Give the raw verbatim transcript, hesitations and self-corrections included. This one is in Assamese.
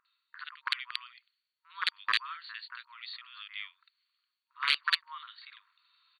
কামটো কৰিবলৈ মই বহুবাৰ চেষ্টা কৰিছিলোঁ যদিও ভালকৈ পোৱা নাছিলোঁ।